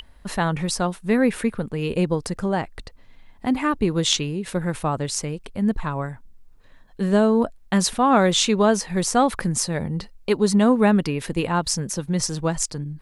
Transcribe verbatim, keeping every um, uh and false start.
found herself very frequently able to collect, and happy was she, for her father's sake, in the power. Though, as far as she was herself concerned, it was no remedy for the absence of Missus Weston.